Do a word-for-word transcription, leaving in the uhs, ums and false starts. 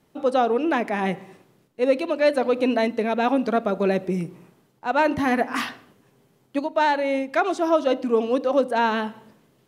potsa ronna kae ebe ke mo ka etsa go ke nna nteng a ba go ntrapa go lapeng a ba nthare ah ke kopa re ka moso ha o jwa tirong o to go tsa